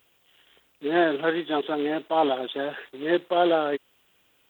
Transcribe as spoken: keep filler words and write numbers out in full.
네, 허리 장상 내 빨아서 내 빨아